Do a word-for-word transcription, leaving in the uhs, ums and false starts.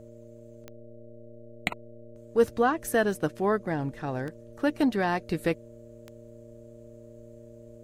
With black set as the foreground color, click and drag to fix